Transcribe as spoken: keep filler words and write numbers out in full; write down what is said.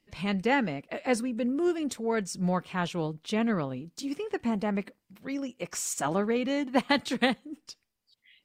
pandemic, as we've been moving towards more casual generally, do you think the pandemic really accelerated that trend?